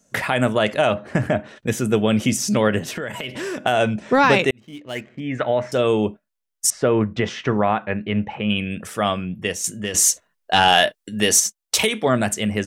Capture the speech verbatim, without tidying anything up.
kind of like, oh, this is the one he snorted, right? Um, right. But then he like he's also so distraught and in pain from this this uh, this tapeworm that's in his